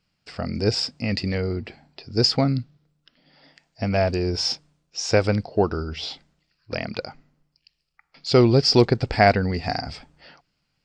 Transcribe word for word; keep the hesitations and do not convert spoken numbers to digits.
from this antinode to this one, and that is seven quarters lambda. So let's look at the pattern we have.